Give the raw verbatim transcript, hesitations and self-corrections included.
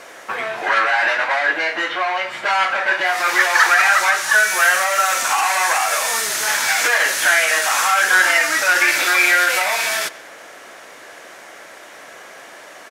We're riding aboard vintage rolling stock up and down the Rio Grande Western Railroad of Colorado. This train is one hundred thirty-three years old.